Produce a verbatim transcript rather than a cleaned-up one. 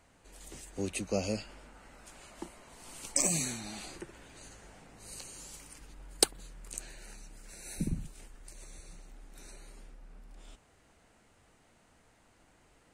हो चुका है।